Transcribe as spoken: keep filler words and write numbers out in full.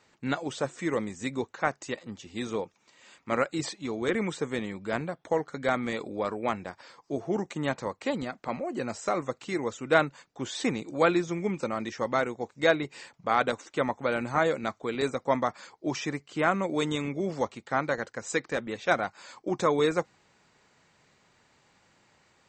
na usafiri wa mizigo kati ya nchi hizo. Marais Yoweri Museveni Uganda, Paul Kagame wa Rwanda, Uhuru Kenyatta wa Kenya pamoja na Salva Kiir wa Sudan Kusini walizungumza na waandishi wa habari huko Kigali baada ya kufikia makubaliano hayo na kueleza kwamba ushirikiano wenye nguvu wa kikanda katika sekta ya biashara utaweza